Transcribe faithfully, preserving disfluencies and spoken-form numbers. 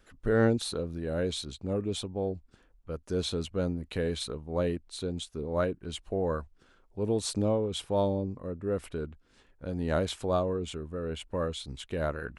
appearance of the ice is noticeable, but this has been the case of late since the light is poor. Little snow has fallen or drifted, and the ice flowers are very sparse and scattered.